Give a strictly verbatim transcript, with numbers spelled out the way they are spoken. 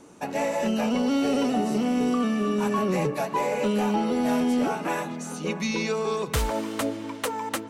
C B O